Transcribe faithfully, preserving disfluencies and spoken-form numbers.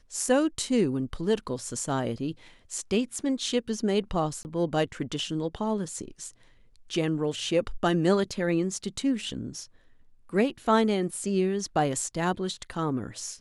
So too in political society, statesmanship is made possible by traditional policies, generalship by military institutions, great financiers by established commerce.